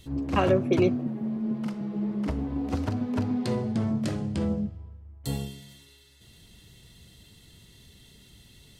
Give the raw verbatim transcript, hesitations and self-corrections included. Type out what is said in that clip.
Hallo Philipp.